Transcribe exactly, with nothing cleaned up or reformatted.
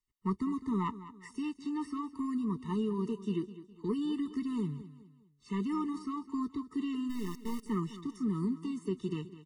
もともとは不正規の走行にも対応できるホイールクレーン、車両の走行とクレーンの優さを一つの運転席で